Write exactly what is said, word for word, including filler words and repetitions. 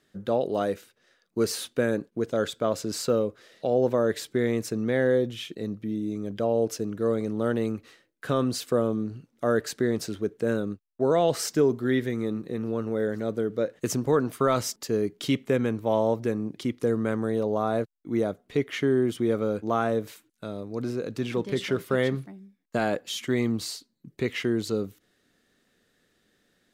adult life was spent with our spouses. So all of our experience in marriage and being adults and growing and learning comes from our experiences with them. We're all still grieving in, in one way or another, but it's important for us to keep them involved and keep their memory alive. We have pictures. We have a live, uh, what is it, a digital, a digital picture, frame picture frame that streams pictures of